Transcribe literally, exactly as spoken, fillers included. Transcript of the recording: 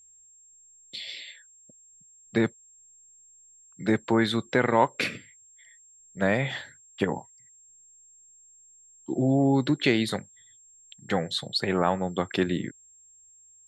De- Depois o The-Rock, né? Que é o, o do Jason Johnson, sei lá o nome daquele.